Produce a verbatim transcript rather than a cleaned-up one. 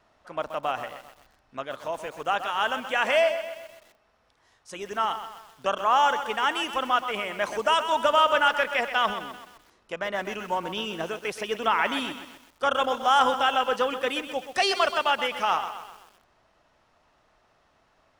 का मर्तबा है। मगर खौफ खुदा का आलम क्या है? सैयदना दर्रार किनानी फरमाते हैं, मैं खुदा को गवाह बनाकर कहता हूं कि मैंने अमीरुल मोमिनीन हजरत सैयदना अली कर्रमल्लाहु ताला वजहुल करीम को कई मर्तबा देखा